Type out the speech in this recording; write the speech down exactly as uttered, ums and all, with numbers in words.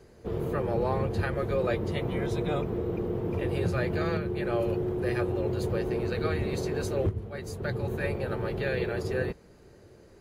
from a long time ago, like ten years ago. And he's like, oh, you know, they have a little display thing. He's like, oh, you see this little white speckle thing? And I'm like, yeah, you know, I see that.